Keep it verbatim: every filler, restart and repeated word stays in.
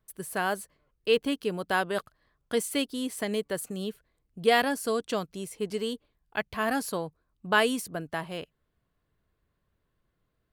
ساز ایتھے کے مطابق قصے کی سنِ تصنیف گیارہ سو چونتیس ہجری اٹھارہ سو باییس بنتا ہے ۔